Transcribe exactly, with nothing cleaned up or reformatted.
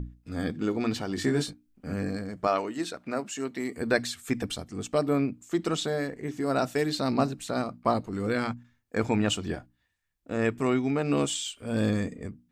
ε, λεγόμενες αλυσίδες ε, παραγωγής, από την άποψη ότι εντάξει, φύτεψα τέλος πάντων, φύτρωσε, ήρθε η ώρα, θέρισα, μάζεψα, πάρα πολύ ωραία, έχω μια σοδιά. Ε, προηγουμένως ε,